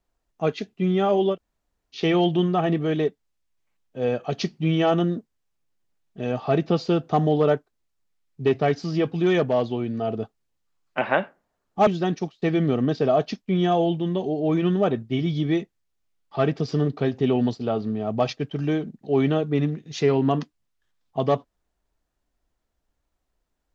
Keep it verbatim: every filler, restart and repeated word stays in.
Açık dünya olarak şey olduğunda hani böyle e, açık dünyanın e, haritası tam olarak detaysız yapılıyor ya bazı oyunlarda. Aha. O yüzden çok sevemiyorum. Mesela açık dünya olduğunda o oyunun var ya deli gibi haritasının kaliteli olması lazım ya. Başka türlü oyuna benim şey olmam adapte